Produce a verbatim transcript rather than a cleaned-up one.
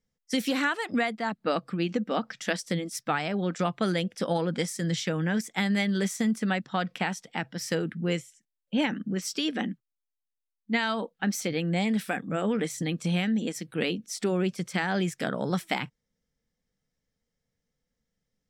So if you haven't read that book, read the book, Trust and Inspire. We'll drop a link to all of this in the show notes, and then listen to my podcast episode with him, with Stephen. Now, I'm sitting there in the front row listening to him. He has a great story to tell. He's got all the facts.